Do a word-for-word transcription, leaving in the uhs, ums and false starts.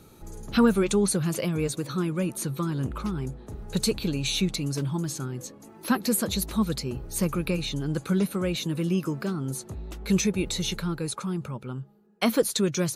However, it also has areas with high rates of violent crime, particularly shootings and homicides. Factors such as poverty, segregation, and the proliferation of illegal guns contribute to Chicago's crime problem. Efforts to address